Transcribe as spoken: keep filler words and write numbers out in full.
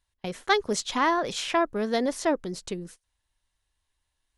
A thankless child is sharper than a serpent's tooth.